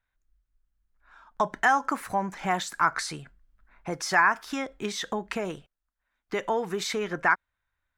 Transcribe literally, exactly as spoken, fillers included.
Op elke front heerst actie. Het zaakje is oké. De O W C-redactie